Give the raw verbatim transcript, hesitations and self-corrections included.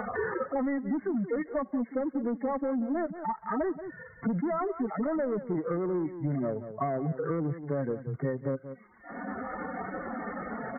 I mean, this is based off the assumption that California lives. I, I, to be honest with you, I don't know what the early, you know, uh, what the early spread is, okay, but